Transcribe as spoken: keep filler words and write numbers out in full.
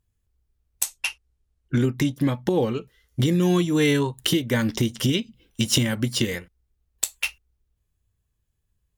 Lutich mapol gino yweyo kigang' tichgi ichieng' abichiel.